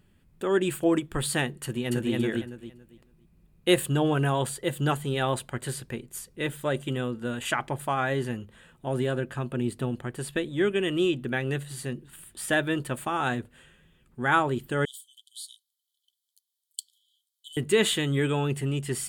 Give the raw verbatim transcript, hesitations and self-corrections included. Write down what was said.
thirty, forty percent to the end of the year. If no one else, if nothing else participates. If, like, you know, the Shopifys and all the other companies don't participate, you're going to need the Magnificent seven to five rally thirty, forty percent. In addition, you're going to need to see